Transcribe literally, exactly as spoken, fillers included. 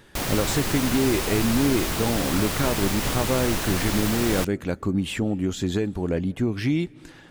Alors cet ailier est né dans le cadre du travail que j'ai mené avec la commission diocésaine pour la liturgie.